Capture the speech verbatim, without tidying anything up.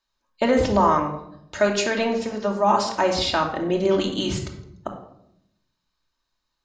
It is long, protruding through the Ross Ice Shop immediately east of the Ross Ice Shop.